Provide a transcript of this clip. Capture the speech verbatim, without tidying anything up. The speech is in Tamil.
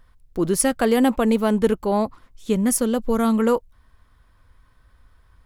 புதுசா கல்யாணம் பண்ணி வந்திருக்கோம், என்ன சொல்லப் போறாங்களோ.